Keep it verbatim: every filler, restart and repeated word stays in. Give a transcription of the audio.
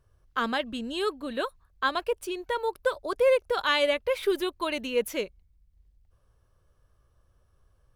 আমার বিনিয়োগগুলো আমাকে চিন্তামুক্ত অতিরিক্ত আয়ের একটা সুযোগ করে দিয়েছে।